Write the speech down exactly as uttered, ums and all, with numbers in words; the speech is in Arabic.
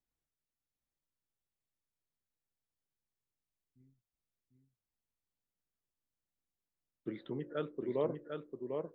ثلاثمائة ألف دولار؟